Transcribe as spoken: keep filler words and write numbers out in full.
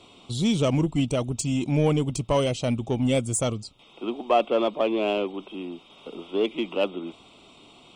Zvii zvamuri kuita kuti muone kuti pauya shanduko munyaya dzesarudzo? Tiri kubatana panyaya yekuti Z E C igadziriswe.